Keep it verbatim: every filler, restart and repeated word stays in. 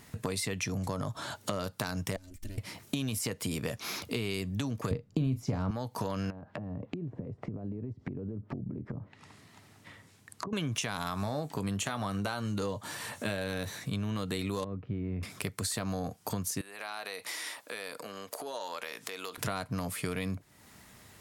Poi si aggiungono uh, tante altre iniziative. E dunque iniziamo con uh, il festival Il Respiro del Pubblico. Cominciamo, cominciamo andando eh, in uno dei luoghi che possiamo considerare eh, un cuore dell'Oltrarno fiorentino,